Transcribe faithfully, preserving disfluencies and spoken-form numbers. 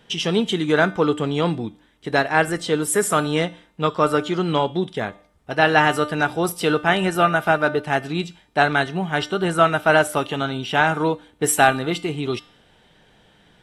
شش و نیم کیلوگرم پلوتونیوم بود که در عرض چهل و سه ثانیه ناکازاکی رو نابود کرد و در لحظات نخست چهل و پنج هزار نفر و به تدریج در مجموع هشتاد هزار نفر از ساکنان این شهر رو به سرنوشت هیروشیما